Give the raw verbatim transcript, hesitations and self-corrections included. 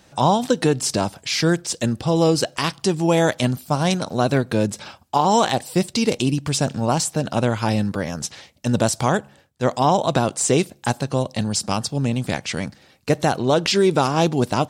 All the good stuff, shirts and polos, activewear, and fine leather goods, all at fifty to eighty percent less than other high-end brands. And the best part? They're all about safe, ethical, and responsible manufacturing. Get that luxury vibe without